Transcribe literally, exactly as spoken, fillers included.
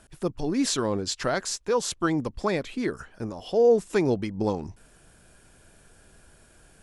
If the police are on his tracks, they'll spring the plant here, and the whole thing will be blown.